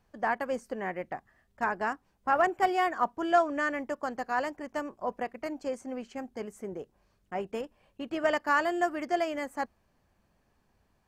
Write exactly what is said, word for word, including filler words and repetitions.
దాటవేస్తున్నాడట. కాగా పవన్ కళ్యాణ్ అప్పుల్లో ఉన్నానంటూ కొంతకాలం క్రితం ఓ ప్రకటన చేసిన విషయం తెలిసిందే. అయితే ఇటీవల కాలంలో విడుదలైన